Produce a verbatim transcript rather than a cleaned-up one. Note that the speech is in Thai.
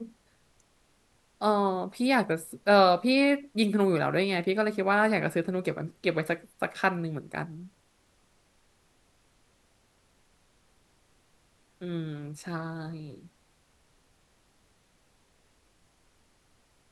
เออพี่อยากจะเออพี่ยิงธนูอยู่แล้วด้วยไงพี่ก็เลยคิดว่าอยากจะซื้อธนูเก็บไว้เก็บไว้สักสักคันหนึ่งเหมือนกันอืมใช่